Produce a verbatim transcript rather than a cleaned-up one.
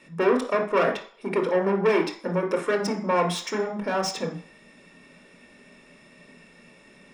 Bolt upright, he could only wait and let the frenzied mob stream past him.